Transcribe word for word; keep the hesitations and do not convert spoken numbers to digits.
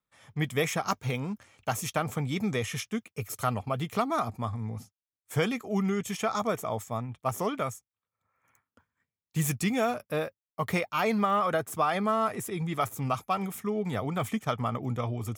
mit Wäsche abhängen, dass ich dann von jedem Wäschestück extra nochmal die Klammer abmachen muss. Völlig unnötiger Arbeitsaufwand. Was soll das? Diese Dinger, äh, okay, einmal oder zweimal ist irgendwie was zum Nachbarn geflogen, ja, und dann fliegt halt mal eine Unterhose